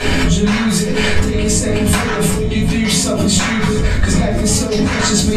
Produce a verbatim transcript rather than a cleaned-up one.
You lose it, take a second for you do something stupid, cause life is so precious.